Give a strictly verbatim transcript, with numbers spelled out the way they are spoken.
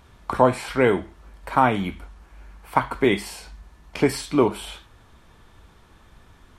croesryw, caib, ffacbys, clustlws.